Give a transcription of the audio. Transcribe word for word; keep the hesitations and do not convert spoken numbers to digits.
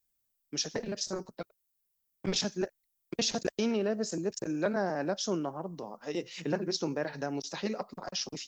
مش هتلاقي اللبس اللي انا كنت مش هتلاقي مش هتلاقيني لابس اللبس اللي انا لابسه النهارده. هي- اللي انا لبسته امبارح ده مستحيل اطلع اشوي